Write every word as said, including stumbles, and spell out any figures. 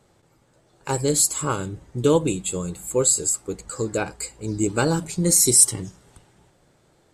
At this time, Dolby joined forces with Kodak in developing the system.